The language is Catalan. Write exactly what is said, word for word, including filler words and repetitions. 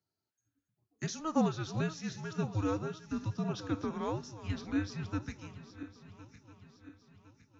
És una de les esglésies més decorades de totes les catedrals i esglésies de Pequín.